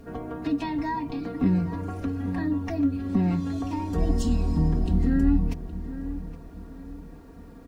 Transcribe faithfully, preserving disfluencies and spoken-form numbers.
Bitter garden. Mm. Pumpkin. Mm. Cabbage.